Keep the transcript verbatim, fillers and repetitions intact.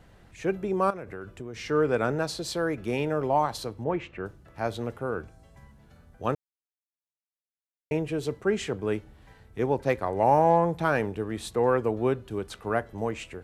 should be monitored to assure that unnecessary gain or loss of moisture hasn't occurred. Once it changes appreciably, it will take a long time to restore the wood to its correct moisture.